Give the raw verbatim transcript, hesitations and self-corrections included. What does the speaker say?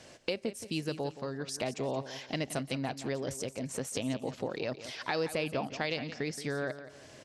if it's feasible for your schedule and it's something that's realistic and sustainable for you. I would say don't try to increase your